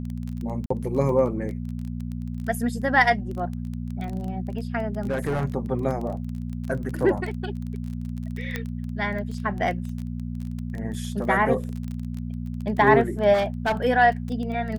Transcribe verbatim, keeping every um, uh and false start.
ما هنطبل لها بقى ولا ايه؟ بس مش هتبقى قدي برضه، يعني ما تجيش حاجه جنب لا كده الساعة. هنطبل لها بقى. قدك طبعا. لا انا مفيش حد قدي. ماشي انت طب عارف انت عارف قولي. آه، طب ايه رايك تيجي نعمل